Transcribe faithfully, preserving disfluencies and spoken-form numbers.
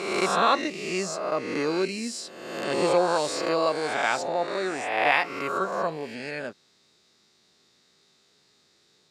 his, his abilities, his overall skill level as a basketball player is that different from LaVine in a